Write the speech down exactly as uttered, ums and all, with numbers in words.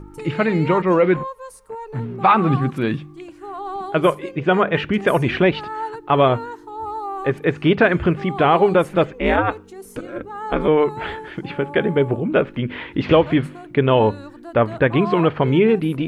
Ich fand den Jojo Rabbit wahnsinnig witzig. Also, ich sag mal, er spielt ja auch nicht schlecht, aber es, es geht da im Prinzip darum, dass, dass er, also, ich weiß gar nicht mehr, worum das ging. Ich glaube, wir, genau, da, da ging es um eine Familie, die, die